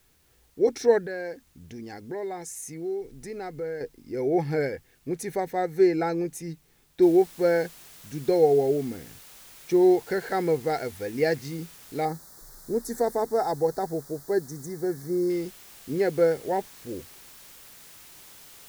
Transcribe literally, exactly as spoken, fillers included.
Wotrɔ ɖe dunyagblɔla siwo dina be yewohe ŋutifafa vɛ la ŋuti to woƒe dudɔwɔwɔwo me. Tso xexea me va evelia dzi la, ŋutifafa ƒe abɔtaƒoƒo ƒe didi vevie nye be woaƒo